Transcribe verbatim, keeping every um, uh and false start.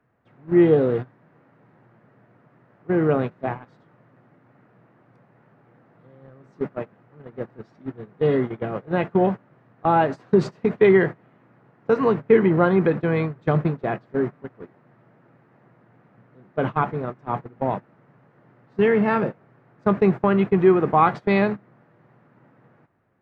It's really, really, really fast. And let's see if I can, I'm going to get this even. There you go. Isn't that cool? Uh, so the stick figure doesn't look appear to be running, but doing jumping jacks very quickly, but hopping on top of the ball. So there you have it. Something fun you can do with a box fan.